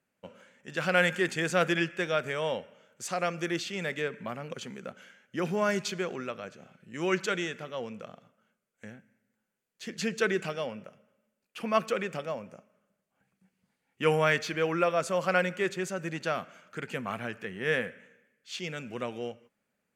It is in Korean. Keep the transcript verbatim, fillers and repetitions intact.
이제 하나님께 제사 드릴 때가 되어 사람들이 시인에게 말한 것입니다. 여호와의 집에 올라가자. 유월절이 다가온다. 예? 칠칠절이 다가온다. 초막절이 다가온다. 여호와의 집에 올라가서 하나님께 제사 드리자. 그렇게 말할 때에 시인은 뭐라고